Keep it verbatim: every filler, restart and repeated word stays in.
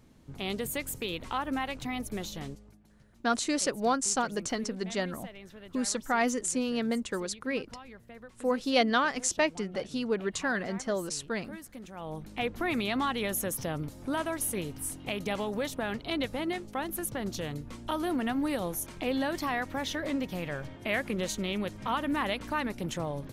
and a six-speed automatic transmission. Malchus at once sought the tent of the general, whose surprise at seeing him enter was great, for he had not expected that he would return until the spring. Cruise control, a premium audio system, leather seats, a double wishbone independent front suspension, aluminum wheels, a low tire pressure indicator, air conditioning with automatic climate control.